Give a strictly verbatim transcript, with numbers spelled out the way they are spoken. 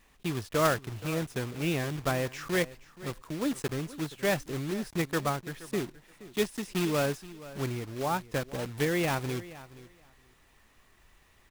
He was dark and handsome and, by a trick of coincidence, was dressed in loose knickerbocker suit, just as he was when he had walked up that very avenue